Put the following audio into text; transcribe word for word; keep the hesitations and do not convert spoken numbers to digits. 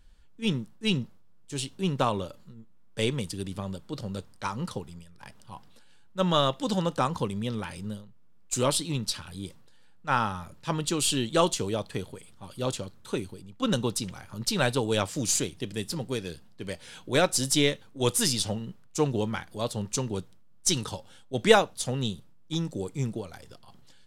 运运就是运到了北美这个地方的不同的港口里面来。好，那么不同的港口里面来呢，主要是运茶叶。那他们就是要求要退回，要求要退回，你不能够进来，你进来之后我也要付税，对不对？这么贵的，对不对？我要直接我自己从中国买，我要从中国进口，我不要从你英国运过来的啊。